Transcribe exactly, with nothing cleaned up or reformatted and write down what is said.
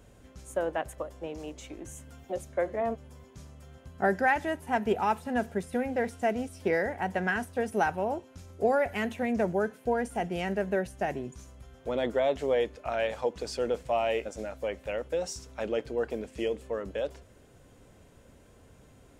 So that's what made me choose this program. Our graduates have the option of pursuing their studies here at the master's level or entering the workforce at the end of their studies. When I graduate, I hope to certify as an athletic therapist. I'd like to work in the field for a bit.